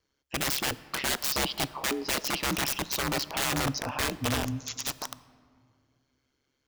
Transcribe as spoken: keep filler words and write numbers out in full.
Als wir plötzlich die grundsätzliche Unterstützung des Parlaments erhalten haben.